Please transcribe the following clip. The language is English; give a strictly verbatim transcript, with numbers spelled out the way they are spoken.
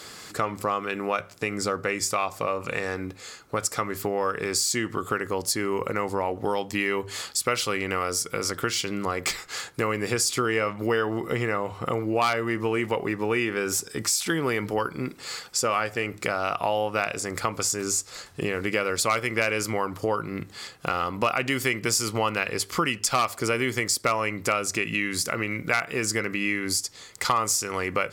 come from and what things are based off of and what's come before is super critical to an overall worldview, especially, you know, as, as a Christian, like knowing the history of where, you know, and why we believe what we believe is extremely important. So I think uh, all of that is encompasses, you know, together. So I think that is more important. Um, but I do think this is one that is pretty tough because I do think spelling does get used. I mean, that is going to be used constantly, but